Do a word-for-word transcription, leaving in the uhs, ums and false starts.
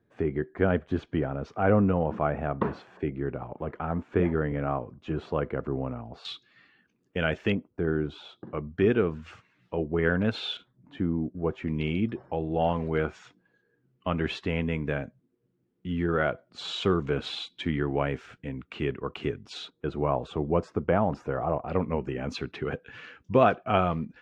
figure. Can I just be honest? I don't know if I have this figured out. Like, I'm figuring it out just like everyone else. And I think there's a bit of awareness to what you need, along with understanding that you're at service to your wife and kid or kids as well. So what's the balance there? I don't, I don't know the answer to it, but um,